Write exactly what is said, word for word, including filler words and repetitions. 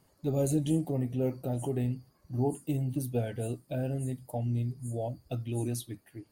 The Byzantine chronicler Chalcodon wrote, In this battle Aaron the Comnene won a glorious victory.